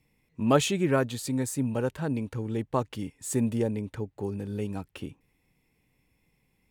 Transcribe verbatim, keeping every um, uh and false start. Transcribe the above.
ꯃꯁꯤꯒꯤ ꯔꯥꯖ꯭ꯌꯁꯤꯡ ꯑꯁꯤ ꯃꯔꯥꯊꯥ ꯅꯤꯡꯊꯧ ꯂꯩꯄꯥꯛꯀꯤ ꯁꯤꯟꯙꯤꯌꯥ ꯅꯤꯡꯊꯧꯀꯣꯜꯅ ꯂꯩꯉꯥꯛꯈꯤ꯫